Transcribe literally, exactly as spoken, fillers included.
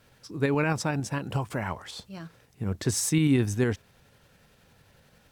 So they went outside and sat and talked for hours. Yeah. You know, to see if there's